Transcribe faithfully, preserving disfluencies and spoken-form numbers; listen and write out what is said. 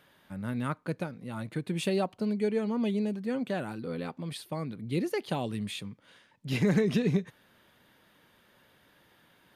Yani, hani, hakikaten, yani, kötü bir şey yaptığını görüyorum ama yine de diyorum ki herhâlde öyle yapmamışız falan diyorum. Geri zekâlıymışım.